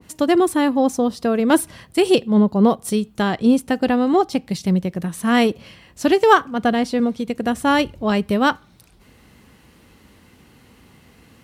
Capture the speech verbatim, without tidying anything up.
トでも再放送しております。ぜひモノコのツイッター、インスタグラムもチェックしてみてください。それではまた来週も聞いてください。お相手は